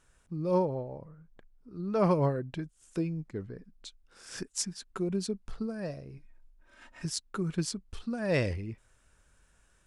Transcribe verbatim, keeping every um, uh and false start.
Lord, Lord, to think of it. It's as good as a play. As good as a play.